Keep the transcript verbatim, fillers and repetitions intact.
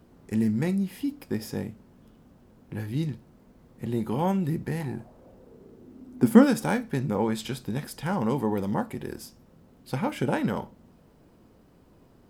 Elle est magnifique, they say. La ville, elle est grande et belle. The furthest I've been, though, is just the next town over where the market is. So how should I know?